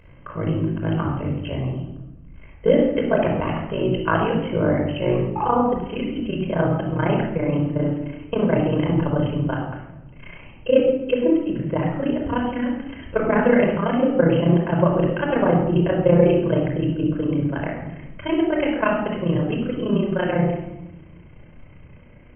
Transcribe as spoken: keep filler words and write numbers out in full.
according to an author's journey. This is like a backstage audio tour sharing all the juicy details of my experiences in writing and publishing books. It isn't exactly a podcast, but rather an audio version of what would otherwise be a very lengthy weekly newsletter, kind of like a cross between a weekly e-newsletter